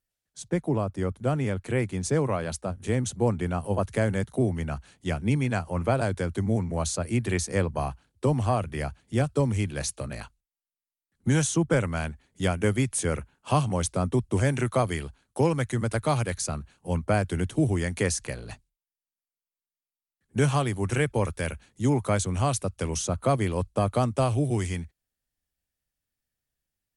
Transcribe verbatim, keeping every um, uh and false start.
Spekulaatiot Daniel Craigin seuraajasta James Bondina ovat käyneet kuumina ja niminä on väläytelty muun muassa Idris Elbaa, Tom Hardya ja Tom Hiddlestonia. Myös Superman ja The Witcher hahmoistaan tuttu Henry Cavill, kolmekymmentäkahdeksan, on päätynyt huhujen keskelle. The Hollywood Reporter -julkaisun haastattelussa Cavill ottaa kantaa huhuihin,